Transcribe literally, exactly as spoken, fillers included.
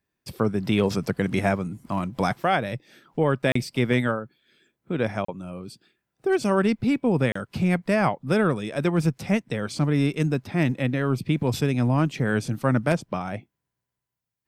for the deals that they're going to be having on Black Friday or Thanksgiving or who the hell knows. There's already people there camped out. Literally, there was a tent there, somebody in the tent, and there was people sitting in lawn chairs in front of Best Buy.